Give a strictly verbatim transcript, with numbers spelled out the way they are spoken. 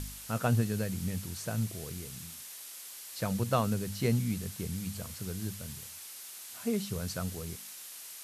他干脆就在里面读《三国演义》。想不到那个监狱的典狱长是个日本人，他也喜欢《三国演义》。